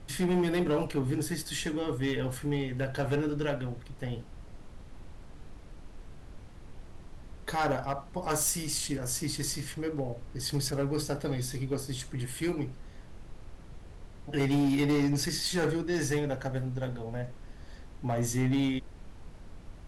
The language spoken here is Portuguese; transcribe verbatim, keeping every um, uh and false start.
Esse filme me lembra um que eu vi, não sei se tu chegou a ver. É o filme da Caverna do Dragão que tem. Cara, assiste, assiste, esse filme é bom. Esse filme você vai gostar também. Você que gosta desse tipo de filme. Ele, ele, não sei se você já viu o desenho da Caverna do Dragão, né? Mas ele